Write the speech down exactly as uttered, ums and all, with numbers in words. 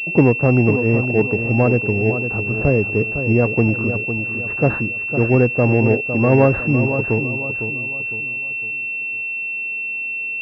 多くの民の栄光と誉れとを携えて都に来る。しかし、汚れた者、忌まわしいこと、